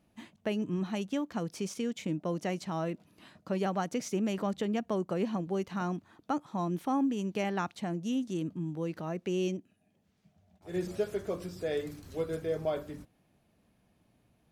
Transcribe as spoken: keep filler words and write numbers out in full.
並唔係要求撤銷全部制裁。佢又話，即使美國進一步舉行會談，北韓方面嘅立場依然唔會改變。It is difficult to say whether there might be